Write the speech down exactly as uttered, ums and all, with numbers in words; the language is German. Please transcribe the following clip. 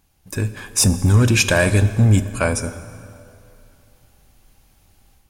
Sind nur die steigenden Mietpreise.